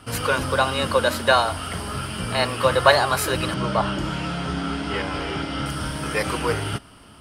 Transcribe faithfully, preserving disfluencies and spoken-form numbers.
Sekurang-kurangnya kau dah sedar and kau ada banyak masa lagi nak berubah. Ya, yeah. Tapi aku pun